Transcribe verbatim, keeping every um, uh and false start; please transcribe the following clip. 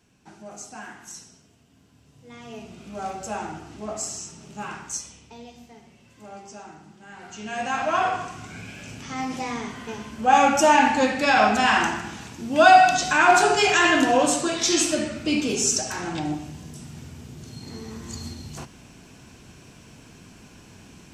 What's that? Lion. Well done. What's that? Elephant. Well done. Now, do you know that one? Panda. Well done. Good girl. Now, which, out of the animals, which is the biggest animal?